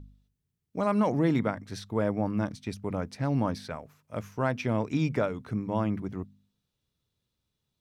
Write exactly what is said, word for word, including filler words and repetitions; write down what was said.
Well, I'm not really back to square one, that's just what I tell myself. A fragile ego combined with